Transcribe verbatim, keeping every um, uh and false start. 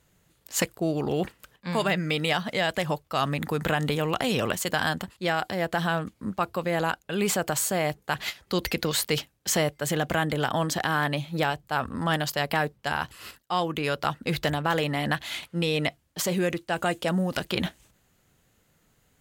se kuuluu mm. kovemmin ja, ja tehokkaammin kuin brändi, jolla ei ole sitä ääntä. Ja, ja tähän pakko vielä lisätä se, että tutkitusti se, että sillä brändillä on se ääni ja että mainostaja käyttää audiota yhtenä välineenä, niin se hyödyttää kaikkea muutakin